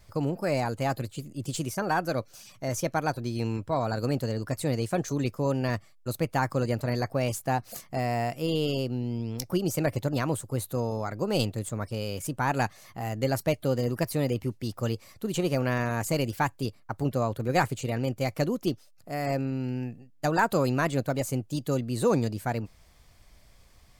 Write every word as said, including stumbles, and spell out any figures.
Comunque al Teatro I T C di San Lazzaro eh, si è parlato di un po' l'argomento dell'educazione dei fanciulli con lo spettacolo di Antonella Cuesta eh, e mh, qui mi sembra che torniamo su questo argomento, insomma, che si parla eh, dell'aspetto dell'educazione dei più piccoli. Tu dicevi che è una serie di fatti appunto autobiografici realmente accaduti. Ehm, da un lato immagino tu abbia sentito il bisogno di fare